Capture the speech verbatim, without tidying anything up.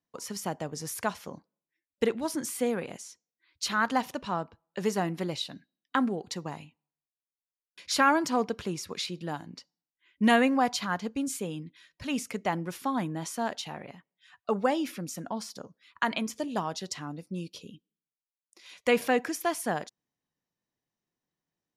have said there was a scuffle, but it wasn't serious. Chad left the pub of his own volition and walked away. Sharon told the police what she'd learned. Knowing where Chad had been seen, police could then refine their search area, away from St Austell and into the larger town of Newquay. They focused their search